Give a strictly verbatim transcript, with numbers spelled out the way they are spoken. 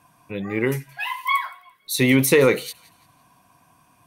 and neuter. So you would say like